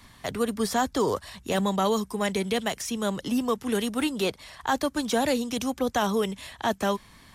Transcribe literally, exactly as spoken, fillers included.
dua ribu satu yang membawa hukuman denda maksimum lima puluh ribu ringgit atau penjara hingga dua puluh tahun atau